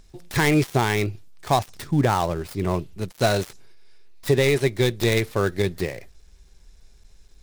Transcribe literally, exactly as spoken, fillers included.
tiny sign costs two dollars, you know, that says, today's a good day for a good day.